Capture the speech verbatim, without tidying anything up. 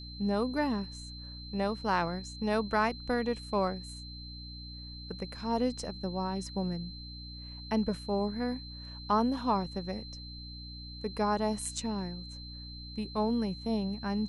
No grass, no flowers, no bright-birded forest, but the cottage of the wise woman, and before her, on the hearth of it, the goddess child, the only thing unchanged.